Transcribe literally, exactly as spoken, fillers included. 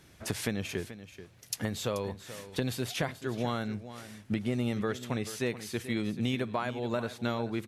to finish it. And so, Genesis chapter one, beginning in verse twenty-six. If you need a Bible, let us know. We've